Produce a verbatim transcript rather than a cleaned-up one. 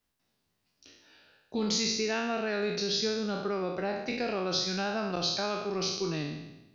Consistirà en la realització d'una prova pràctica relacionada amb l'escala corresponent.